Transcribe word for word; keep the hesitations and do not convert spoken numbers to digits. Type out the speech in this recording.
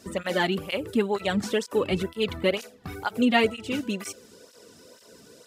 जिम्मेदारी है कि वो यंगस्टर्स को एजुकेट करें। अपनी राय दीजिए। बीबीसी